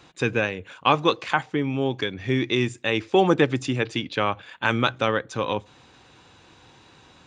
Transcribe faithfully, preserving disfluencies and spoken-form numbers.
today. I've got Catherine Morgan, who is a former deputy head teacher and M A T director of